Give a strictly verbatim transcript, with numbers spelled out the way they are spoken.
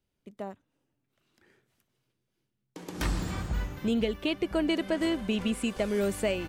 வித்தார். நீங்கள் கேட்டுக்கொண்டிருப்பது பிபிசி தமிழோசை.